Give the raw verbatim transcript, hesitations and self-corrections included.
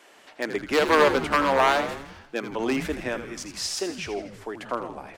and the giver of eternal life, then belief in him is essential for eternal life.